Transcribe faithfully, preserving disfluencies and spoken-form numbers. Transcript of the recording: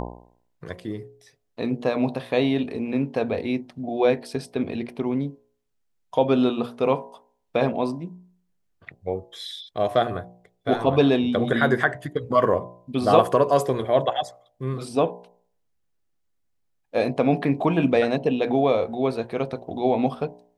اكيد. انت متخيل ان انت بقيت جواك سيستم الكتروني قابل للاختراق؟ فاهم قصدي؟ اوبس، اه فاهمك وقابل فاهمك، انت ممكن حد لل... يتحكم فيك من بره، ده على بالظبط. افتراض اصلا إن الحوار ده حصل. امم. بالظبط. آه، انت ممكن كل البيانات اللي جوه جوه ذاكرتك وجوه مخك